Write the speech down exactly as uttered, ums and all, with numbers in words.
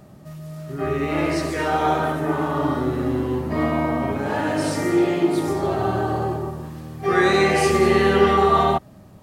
Praise God from whom all blessings flow. Praise Him.